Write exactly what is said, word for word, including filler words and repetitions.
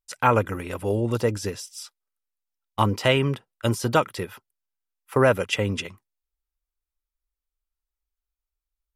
its allegory of all that exists, untamed and seductive, forever changing.